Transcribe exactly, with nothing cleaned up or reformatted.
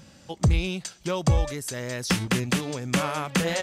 Me, your bogus ass, you been doing my best.